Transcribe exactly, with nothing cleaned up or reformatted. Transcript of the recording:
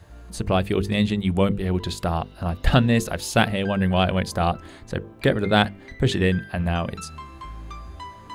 supply fuel to the engine, you won't be able to start. And I've done this, I've sat here wondering why it won't start. So get rid of that, push it in, and now it's